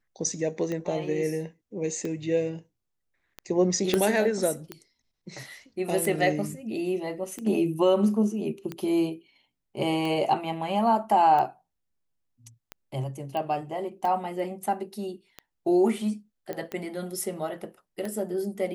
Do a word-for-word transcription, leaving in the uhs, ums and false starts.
Conseguir aposentar Mas... velha. Vai ser o dia que eu vou me sentir mais realizado. E você vai conseguir, vai conseguir. Vamos conseguir, porque é, a minha mãe, ela tá... Ela tem o trabalho dela e tal, mas a gente sabe que hoje, a depender de onde você mora, até, graças a Deus,